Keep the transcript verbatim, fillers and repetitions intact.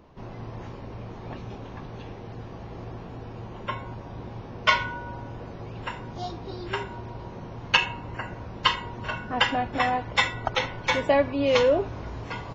Knock, knock, knock. Here's our view.